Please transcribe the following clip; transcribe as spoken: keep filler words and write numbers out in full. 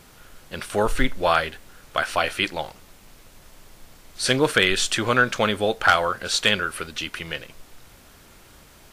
and four feet wide by five feet long. Single phase two hundred twenty volt power is standard for the G P Mini.